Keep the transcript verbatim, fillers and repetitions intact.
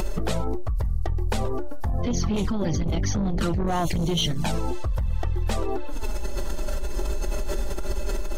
This vehicle is in excellent overall condition.